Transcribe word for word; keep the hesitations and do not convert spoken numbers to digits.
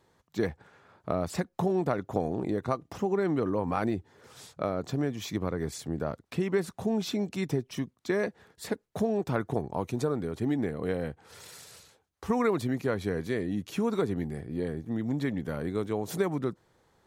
축제, 아, 새콩달콩, 예, 각 프로그램별로 많이 아, 참여해 주시기 바라겠습니다. 케이비에스 콩신기 대축제 새콩달콩. 아, 괜찮은데요. 재밌네요. 예. 프로그램을 재밌게 하셔야지 이 키워드가 재밌네. 예, 문제입니다. 이거 좀 수뇌부들